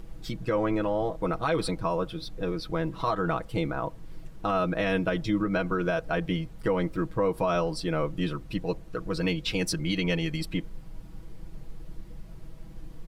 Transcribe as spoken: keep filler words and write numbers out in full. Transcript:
keep going and all. When I was in college, it was, it was when Hot or Not came out. Um, and I do remember that I'd be going through profiles, you know, these are people, there wasn't any chance of meeting any of these people